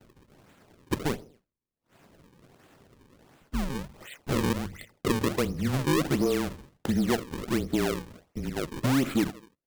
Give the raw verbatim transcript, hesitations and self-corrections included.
Wie gesagt,